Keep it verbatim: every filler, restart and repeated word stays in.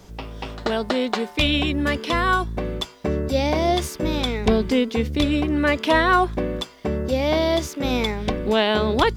Well, did you feed my cow? Yes, ma'am. Well, did you feed my cow? Yes, ma'am. Well, what